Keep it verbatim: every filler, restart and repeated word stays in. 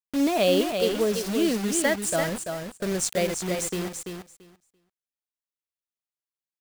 Nay, it was you who said so, from the straits you see.